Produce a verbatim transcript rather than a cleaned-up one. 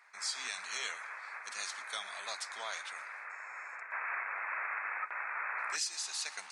See, and here it has become a lot quieter. This is the second